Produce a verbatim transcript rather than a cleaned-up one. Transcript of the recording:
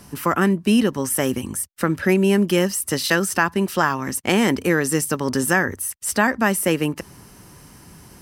for unbeatable savings. From premium gifts to show-stopping flowers and irresistible desserts, start by saving... Th-